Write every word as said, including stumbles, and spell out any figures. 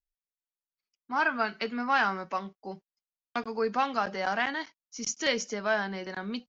Ma arvan, et me vajame panku, aga kui pangad ei arene, siis tõesti ei vaja neid enam mitte keegi.